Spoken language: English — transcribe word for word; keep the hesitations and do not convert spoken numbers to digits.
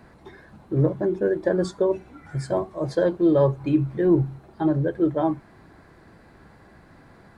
Looking through the telescope, I saw a circle of deep blue and a little round